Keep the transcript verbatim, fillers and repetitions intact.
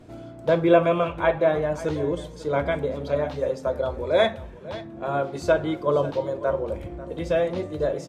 Dan bila memang ada yang serius, silakan D M saya via Instagram boleh, uh, bisa di kolom komentar boleh. Jadi saya ini tidak isi